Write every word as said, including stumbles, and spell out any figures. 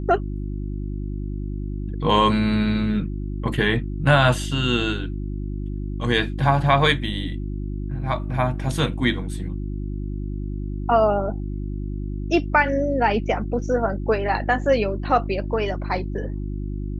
嗯，OK，那是 OK，它它会比它它它是很贵的东西吗？呃，一般来讲不是很贵啦，但是有特别贵的牌子。